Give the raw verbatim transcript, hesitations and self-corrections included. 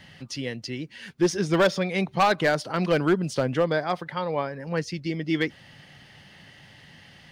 T N T. This is the Wrestling Incorporated podcast. I'm Glenn Rubenstein, joined by Alfred Konuwa and N Y C Demon Diva.